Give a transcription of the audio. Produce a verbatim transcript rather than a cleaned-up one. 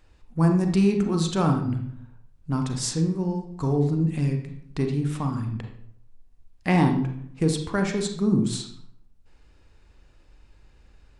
When the deed was done, not a single golden egg did he find, and his precious goose